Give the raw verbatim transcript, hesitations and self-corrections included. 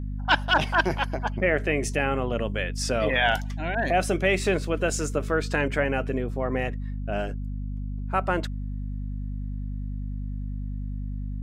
pare things down a little bit. So yeah, all right. Have some patience with us. This is the first time trying out the new format. Uh, hop on.